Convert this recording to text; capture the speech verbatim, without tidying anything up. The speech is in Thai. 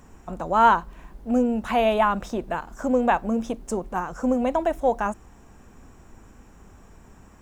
แต่ว่ามึงพยายามผิดอะคือมึงแบบมึงผิดจุดอะคือมึงไม่ต้องไปโฟกัส